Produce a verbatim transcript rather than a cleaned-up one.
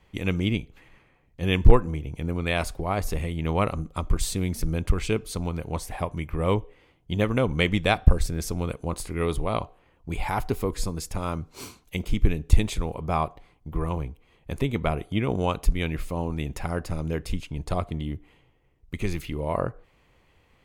in a meeting, an important meeting. And then when they ask why, I say, hey, you know what? I'm I'm pursuing some mentorship, someone that wants to help me grow. You never know. Maybe that person is someone that wants to grow as well. We have to focus on this time and keep it intentional about growing. And think about it. You don't want to be on your phone the entire time they're teaching and talking to you, because if you are,